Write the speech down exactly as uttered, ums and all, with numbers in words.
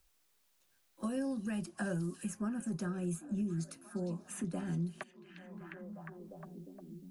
Oil red O is one of the dyes used for Sudan.